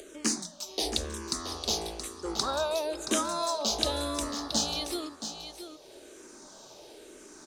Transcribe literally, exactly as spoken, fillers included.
The words don't come easy.